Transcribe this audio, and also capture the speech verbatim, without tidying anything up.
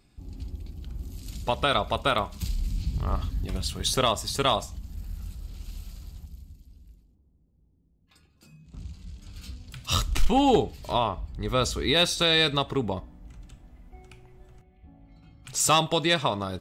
Patera, patera. Ach, nie weszło. Jeszcze raz, jeszcze raz. Ach, tfu! A, nie weszło. Jeszcze jedna próba. Sam podjechał nawet.